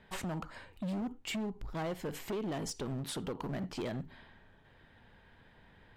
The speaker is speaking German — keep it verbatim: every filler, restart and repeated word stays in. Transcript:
Hoffnung, YouTube-reife Fehlleistungen zu dokumentieren.